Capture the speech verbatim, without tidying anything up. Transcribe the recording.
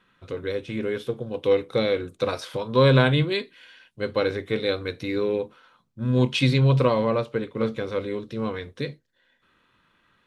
tanto el viaje de Chihiro y esto como todo el, ca- el trasfondo del anime, me parece que le han metido muchísimo trabajo a las películas que han salido últimamente.